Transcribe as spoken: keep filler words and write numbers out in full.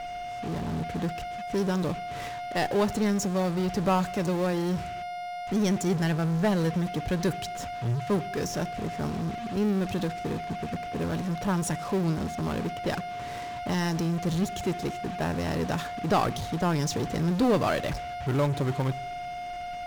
genom produktsidan då. Eh, återigen så var vi ju tillbaka då i, i en tid när det var väldigt mycket produktfokus. Mm. Att liksom in med produkter, ut med produkter. Det var liksom transaktionen som var det viktiga. Eh, det är inte riktigt riktigt där vi är idag, idag, i dagens retail, men då var det det. Hur långt har vi kommit